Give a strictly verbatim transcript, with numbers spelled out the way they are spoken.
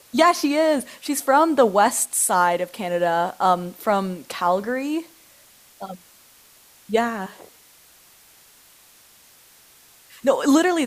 Yeah, she is. She's from the west side of Canada, um, from Calgary. Um, yeah. No, literally,